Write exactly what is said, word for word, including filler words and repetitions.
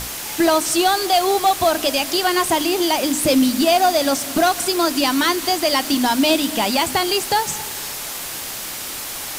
Explosión de humo, porque de aquí van a salir la, el semillero de los próximos diamantes de Latinoamérica. ¿Ya están listos?